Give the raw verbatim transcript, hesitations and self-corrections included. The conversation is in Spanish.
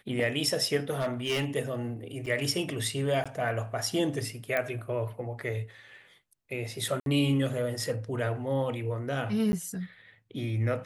idealiza ciertos ambientes, donde idealiza inclusive hasta a los pacientes psiquiátricos, como que eh, si son niños deben ser pura amor y bondad. Eso. Y no